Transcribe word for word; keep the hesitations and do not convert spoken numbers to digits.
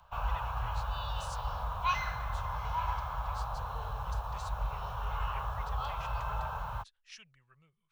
should be removed.